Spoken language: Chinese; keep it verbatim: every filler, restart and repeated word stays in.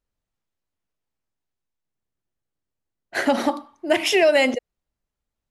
那是有点久。